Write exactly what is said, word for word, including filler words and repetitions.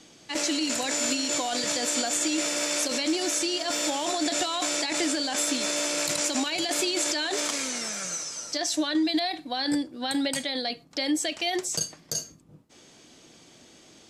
Actually what we call it as lassi. So when you see a foam on the top, that is a lassi. So my lassi is done. Just one minute, one one minute and like ten seconds.